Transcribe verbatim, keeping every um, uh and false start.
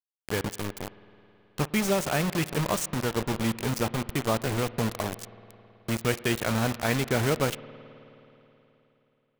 werden sollte. Doch wie sah es eigentlich im Osten der Republik in Sachen privater Hörfunk aus? Dies möchte ich anhand einiger Hörbeispiele